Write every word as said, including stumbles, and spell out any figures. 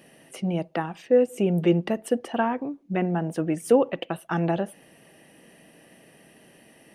Prädestiniert dafür, sie im Winter zu tragen, wenn man sowieso etwas anderes